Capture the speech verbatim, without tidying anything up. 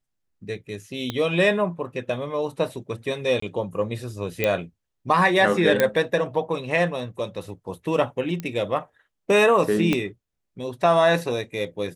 De que sí, John Lennon, porque también me gusta su cuestión del compromiso social. Más allá si de Ok, repente era un poco ingenuo en cuanto a sus posturas políticas, ¿va? Pero sí. sí, me gustaba eso de que pues